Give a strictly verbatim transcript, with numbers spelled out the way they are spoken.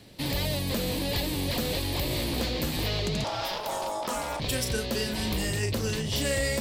Dressed up in a negligee.